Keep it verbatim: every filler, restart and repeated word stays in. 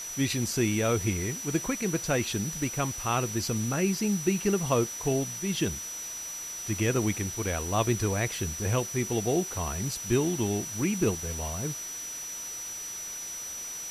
Vision C E O here with a quick invitation to become part of this amazing beacon of hope called Vision. Together we can put our love into action to help people of all kinds build or rebuild their lives